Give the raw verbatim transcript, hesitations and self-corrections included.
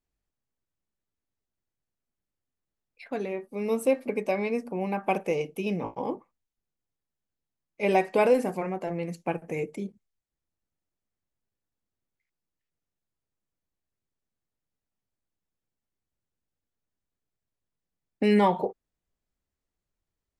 Híjole, pues no sé, porque también es como una parte de ti, ¿no? El actuar de esa forma también es parte de ti. No, co-